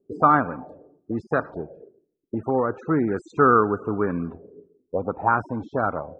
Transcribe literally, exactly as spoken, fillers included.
silent, receptive, before a tree astir with the wind, or the passing shadow